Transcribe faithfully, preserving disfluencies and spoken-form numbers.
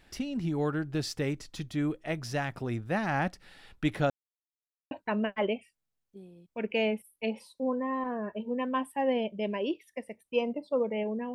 he ordered the state to do exactly that because tamales, sí. Porque es, es, una, es una masa de, de maíz que se extiende sobre una